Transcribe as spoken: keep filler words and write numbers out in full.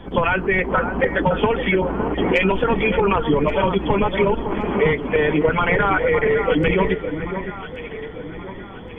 personal de, esta, de este consorcio, eh, no se nos dio información, no se nos dio información, este, de igual manera, eh, el medio